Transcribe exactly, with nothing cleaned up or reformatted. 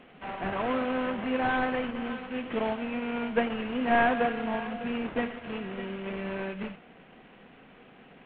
أنزل عليه الذكر من بيننا بل هم في شك من